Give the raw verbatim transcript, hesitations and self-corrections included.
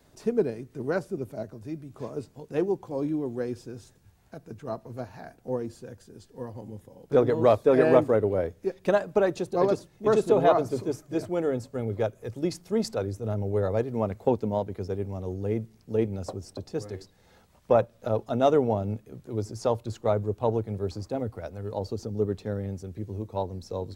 intimidate the rest of the faculty because they will call you a racist at the drop of a hat, or a sexist, or a homophobe. They'll get rough. They'll get rough right away. Yeah. Can I? But I just, well, I just it just so happens that this this yeah. winter and spring we've got at least three studies that I'm aware of. I didn't want to quote them all because I didn't want to lade, laden us with statistics. Right. But uh, another one, it was a self-described Republican versus Democrat, and there were also some libertarians and people who call themselves